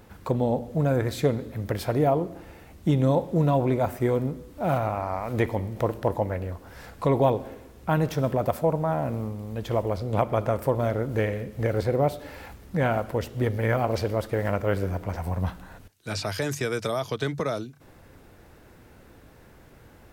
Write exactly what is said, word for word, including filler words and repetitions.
como una decisión empresarial y no una obligación uh, de, por, por convenio. Con lo cual, han hecho una plataforma, han hecho la, la plataforma de, de, de reservas, uh, pues bienvenida a las reservas que vengan a través de esa plataforma. Las agencias de trabajo temporal